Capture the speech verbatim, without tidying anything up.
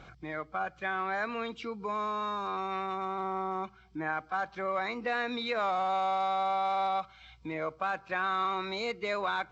Meu patrão é muito bom, minha patroa ainda é melhor. Meu patrão me deu a